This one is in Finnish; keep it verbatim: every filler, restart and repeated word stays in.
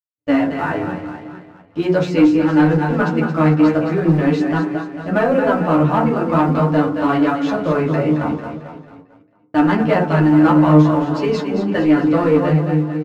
Kiitos siis ihan älyttömästi kaikista pyynnöistä, ja mä yritän parhaani mukaan toteuttaa jaksotoiveita. Tämänkertainen tapaus on siis kuuntelijan toive,